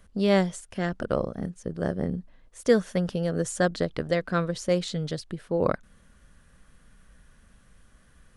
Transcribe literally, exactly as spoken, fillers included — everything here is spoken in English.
"Yes, capital," answered Levin, still thinking of the subject of their conversation just before.